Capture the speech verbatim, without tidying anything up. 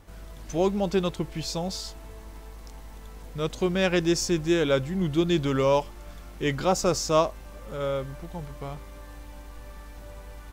Pour augmenter notre puissance, notre mère est décédée, elle a dû nous donner de l'or. Et grâce à ça... Euh, pourquoi on peut pas...